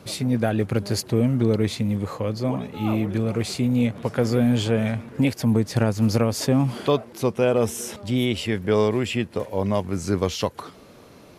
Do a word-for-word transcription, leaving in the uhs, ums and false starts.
Rosjanie dalej protestują, Białorusini wychodzą i Białorusini pokazują, że nie chcą być razem z Rosją. To, co teraz dzieje się w Białorusi, to ono wyzywa szok.